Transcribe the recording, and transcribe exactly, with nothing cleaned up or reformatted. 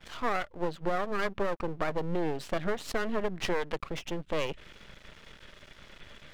heart was well nigh broken by the news that her son had abjured the Christian faith.